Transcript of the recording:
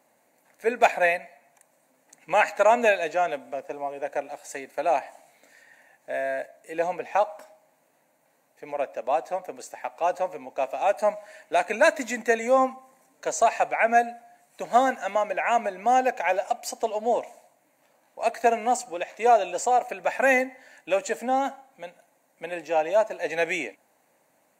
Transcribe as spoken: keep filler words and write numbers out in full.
في البحرين مع احترامنا للأجانب مثل ما ذكر الأخ سيد فلاح، آه لهم الحق في مرتباتهم، في مستحقاتهم، في مكافآتهم، لكن لا تجي أنت اليوم كصاحب عمل تهان أمام العامل مالك على أبسط الأمور. وأكثر النصب والاحتيال اللي صار في البحرين لو شفناه من من الجاليات الأجنبية.